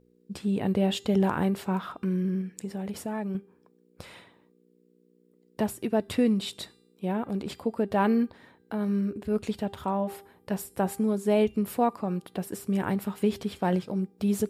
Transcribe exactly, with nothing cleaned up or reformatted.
die an der Stelle einfach, mh, wie soll ich sagen, das übertüncht, ja, und ich gucke dann ähm, wirklich darauf, dass das nur selten vorkommt. Das ist mir einfach wichtig, weil ich um diese